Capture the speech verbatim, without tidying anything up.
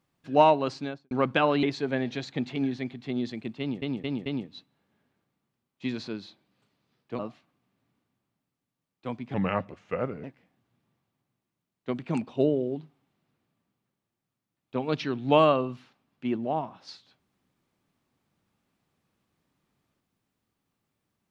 lawlessness and rebellious, and it just continues and continues and continues and continues. Jesus says, don't love. Don't become apathetic. Don't become cold. Don't let your love be lost.